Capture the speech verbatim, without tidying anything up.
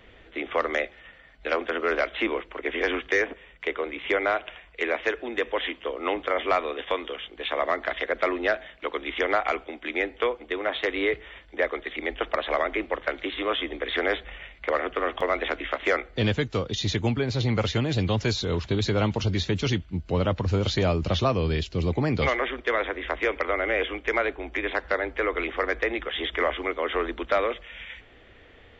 de informe de la Junta Superior de Archivos, porque fíjese usted que condiciona el hacer un depósito, no un traslado de fondos de Salamanca hacia Cataluña, lo condiciona al cumplimiento de una serie de acontecimientos para Salamanca importantísimos y de inversiones que para nosotros nos colman de satisfacción. En efecto, si se cumplen esas inversiones, entonces ustedes se darán por satisfechos y podrá procederse al traslado de estos documentos. No, no es un tema de satisfacción, perdóneme, es un tema de cumplir exactamente lo que el informe técnico, si es que lo asume el Congreso de los Diputados,